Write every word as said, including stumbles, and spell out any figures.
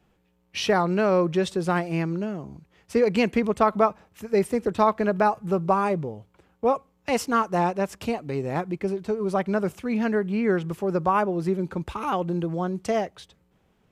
shall know just as I am known. See, again, people talk about, they think they're talking about the Bible. Well, it's not that. That can't be that, because it, took, it was like another three hundred years before the Bible was even compiled into one text.